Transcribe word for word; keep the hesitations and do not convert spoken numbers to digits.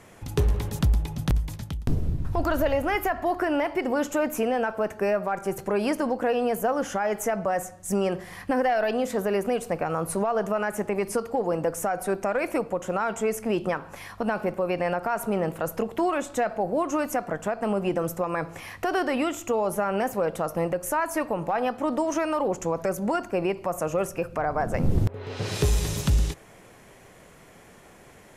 Укрзалізниця поки не підвищує ціни на квитки. Вартість проїзду в Україні залишається без змін. Нагадаю, раніше залізничники анонсували дванадцятивідсоткову індексацію тарифів, починаючи із квітня. Однак відповідний наказ Мінінфраструктури ще погоджується причетними відомствами. Та додають, що за несвоєчасну індексацію компанія продовжує нарощувати збитки від пасажирських перевезень.